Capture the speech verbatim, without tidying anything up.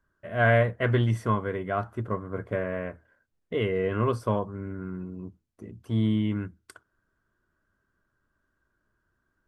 È, è bellissimo avere i gatti proprio perché, eh, non lo so, mh, ti, ti-